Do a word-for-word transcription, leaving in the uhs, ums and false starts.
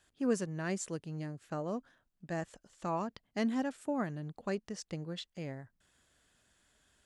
He was a nice-looking young fellow, Beth thought, and had a foreign and quite distinguished air.